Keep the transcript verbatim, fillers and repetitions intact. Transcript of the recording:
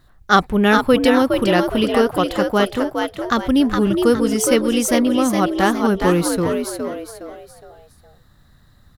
আপোনাৰ সৈতে মই খোলাখুলিকৈ কথা কোৱাটো আপুনি ভুলকৈ বুজিছে বুলি জানি মই হতাশ হৈ পৰিছোঁ।